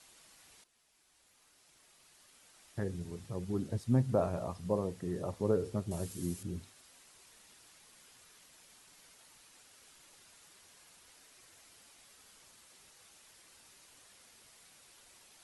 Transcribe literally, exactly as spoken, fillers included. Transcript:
حلو. طب والاسماك بقى اخبارك ايه؟ اخبار الاسماك معاك ايه فيه؟